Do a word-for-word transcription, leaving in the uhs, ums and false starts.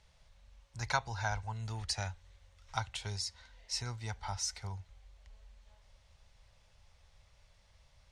The couple had one daughter, actress Sylvia Pascoe.